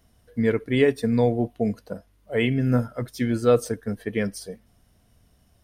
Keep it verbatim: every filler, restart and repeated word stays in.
мероприятий нового пункта, а именно активизация Конференции.